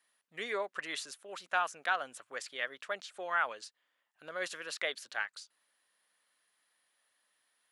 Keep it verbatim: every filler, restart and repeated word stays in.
New York produces forty thousand gallons of whiskey every twenty-four hours, and the most of it escapes the tax.